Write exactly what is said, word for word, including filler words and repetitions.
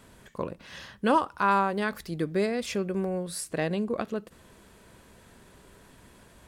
školy. No a nějak v té době šel domů z tréninku atlet.